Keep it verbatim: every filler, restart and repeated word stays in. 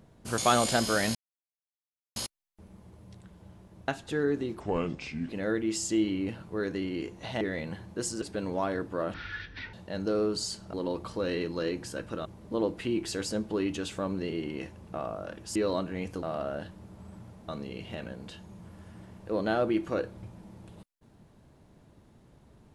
for final tempering. After the quench, you can already see where the head, this has been wire brushed, and those little clay legs I put on, little peaks, are simply just from the uh, steel underneath the uh, on the Hammond. It will now be put